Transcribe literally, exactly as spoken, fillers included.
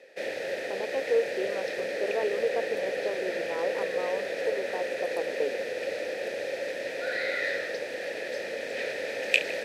En aquest últim es conserva l'única finestra original amb maons col·locats de perfil.